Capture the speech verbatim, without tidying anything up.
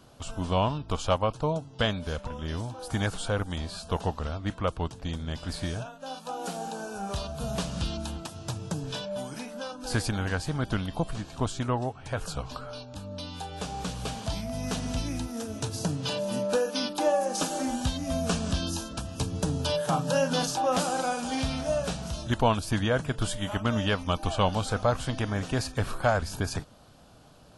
Σπουδών το Σάββατο πέντε Απριλίου στην αίθουσα Ερμής στο Κόγκρα, δίπλα από την εκκλησία, σε συνεργασία με το Ελληνικό Φοιτητικό Σύλλογο Healthshock. Λοιπόν, στη διάρκεια του συγκεκριμένου γεύματος όμως θα υπάρξουν και μερικές ευχάριστες